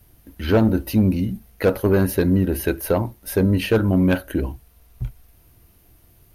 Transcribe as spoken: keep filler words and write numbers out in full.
Jean de Tinguy, quatre-vingt-cinq mille sept cents Saint-Michel-Mont-Mercure